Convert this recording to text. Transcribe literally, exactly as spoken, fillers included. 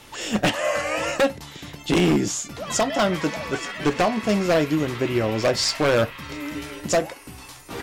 Jeez. Sometimes the, the, the dumb things that I do in videos, I swear. It's like,